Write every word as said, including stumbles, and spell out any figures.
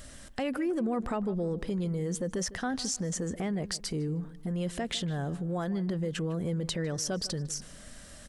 I agree the more probable opinion is that this consciousness is annexed to, and the affection of, one individual immaterial substance.